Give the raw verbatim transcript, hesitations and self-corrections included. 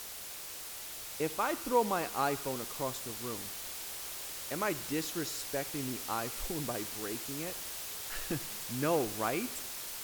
If I throw my iPhone across the room, am I disrespecting the iPhone by breaking it? No, right?